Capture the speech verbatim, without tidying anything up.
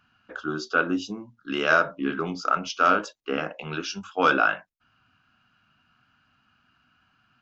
der klösterlichen Lehrbildungsanstalt der englischen Fräulein.